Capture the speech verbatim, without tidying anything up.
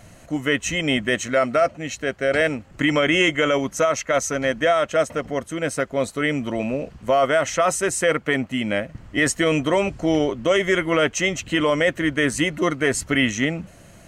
cu vecinii, deci le-am dat niște teren primăriei Gălăuțaș ca să ne dea această porțiune să construim drumul. Va avea șase serpentine. Este un drum cu doi virgulă cinci kilometri de ziduri de sprijin.